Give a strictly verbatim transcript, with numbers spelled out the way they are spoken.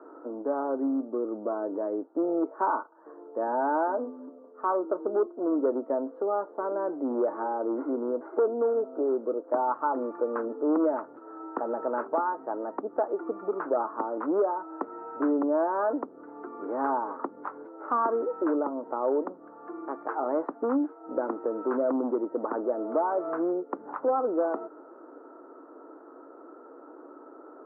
dari berbagai pihak, dan hal tersebut menjadikan suasana di hari ini penuh keberkahan tentunya. Karena kenapa? Karena kita ikut berbahagia dengan ya hari ulang tahun Kakak Lesti, dan tentunya menjadi kebahagiaan bagi keluarga.